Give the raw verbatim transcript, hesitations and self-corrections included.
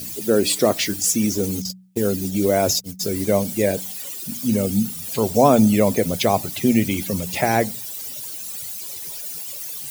very structured seasons here in the U S. And so you don't get, you know, for one, you don't get much opportunity from a tag